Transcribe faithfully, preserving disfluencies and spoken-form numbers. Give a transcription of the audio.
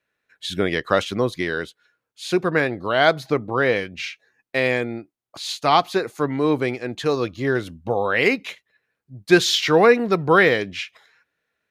She's going to get crushed in those gears. Superman grabs the bridge and stops it from moving until the gears break, destroying the bridge.